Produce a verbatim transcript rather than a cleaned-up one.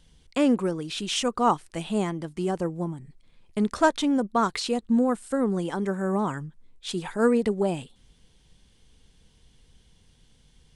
Angrily she shook off the hand of the other woman, and clutching the box yet more firmly under her arm, she hurried away.